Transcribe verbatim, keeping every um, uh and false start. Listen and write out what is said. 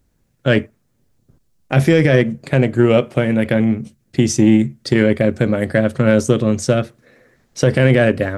Like I feel like I kind of grew up playing like on P C too. Like I played Minecraft when I was little and stuff. So I kind of got it down.